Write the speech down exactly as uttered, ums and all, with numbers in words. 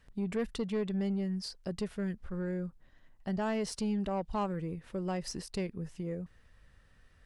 You drifted your dominions, a different Peru, and I esteemed all poverty for life's estate with you.